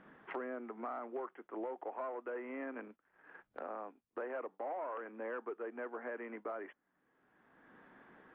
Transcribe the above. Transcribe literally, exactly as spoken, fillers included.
friend of mine worked at the local Holiday Inn, and uh, they had a bar in there, but they never had anybody